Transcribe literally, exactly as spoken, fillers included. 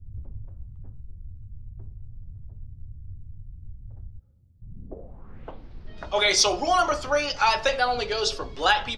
Okay, so rule number three, I think that only goes for black people.